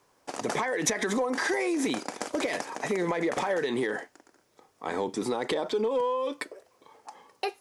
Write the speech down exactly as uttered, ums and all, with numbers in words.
The pirate detector's going crazy. Look at it. I think there might be a pirate in here. I hope it's not Captain Hook. It's